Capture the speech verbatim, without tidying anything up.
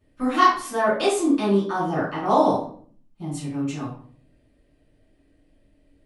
"Perhaps there isn't any other at all," answered Ojo.